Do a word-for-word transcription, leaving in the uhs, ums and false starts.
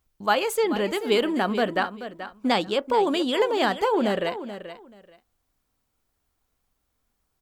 வயசுன்றது வெறும் நம்பர் தான். நான் எப்பவுமே இளமையாத்தான் உணர்றேன்.